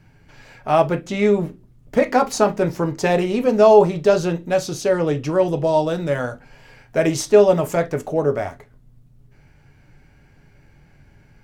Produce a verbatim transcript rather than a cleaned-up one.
Uh, but do you pick up something from Teddy, even though he doesn't necessarily drill the ball in there, that he's still an effective quarterback?